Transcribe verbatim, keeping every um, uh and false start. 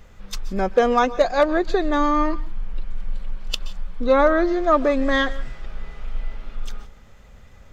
Nothing like the original. The original Big Mac.